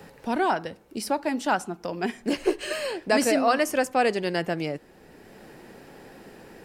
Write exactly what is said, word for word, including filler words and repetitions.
Pa rade. I svaka im čast na tome. Dakle, Mislim, one su raspoređene na ta mjesta.